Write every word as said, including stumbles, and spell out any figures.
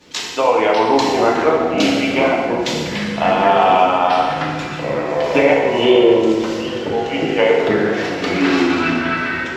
Storia con l'ultima classifica a